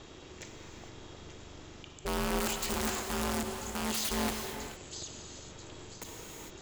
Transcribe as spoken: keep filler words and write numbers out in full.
Номер телефона восемь